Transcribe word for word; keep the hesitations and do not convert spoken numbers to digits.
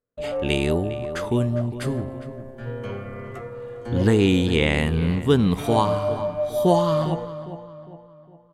刘春柱。泪眼问花，花